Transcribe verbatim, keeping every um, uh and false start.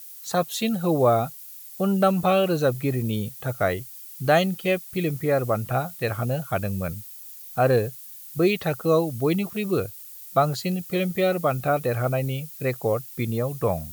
साबसिन हौवा उनदाम्फा रोजाबगिरिनि थाखाय दाइन खेब फिल्मफेयार बान्था देरहानो हादोंमोन आरो बै थाखोआव बयनिख्रुइबो बांसिन फिल्मफेयार बान्था देरहानायनि रेकर्ड बिनियाव दं।